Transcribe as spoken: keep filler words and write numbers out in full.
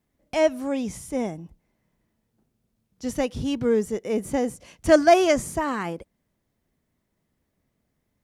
every sin. Just like Hebrews, it, it says to lay aside